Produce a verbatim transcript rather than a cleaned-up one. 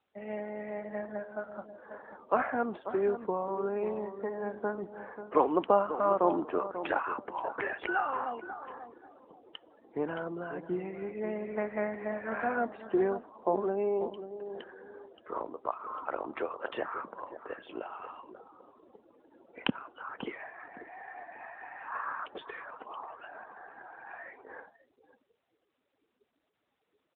I'm still falling from the bottom to the top of this love. And I'm like, yeah, I'm still falling from the bottom to the top of this love. And I'm like, yeah, I'm still falling.